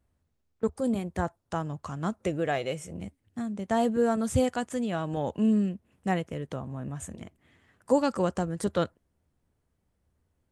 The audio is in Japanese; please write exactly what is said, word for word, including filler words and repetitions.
ろくねん経ったのかなってぐらいですね。なんで、だいぶあの生活にはもう、うん、慣れてるとは思いますね。語学は多分ちょっと